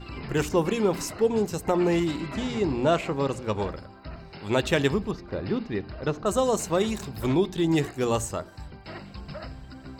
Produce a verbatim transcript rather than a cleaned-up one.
Пришло время вспомнить основные идеи нашего разговора. В начале выпуска Людвиг рассказал о своих внутренних голосах.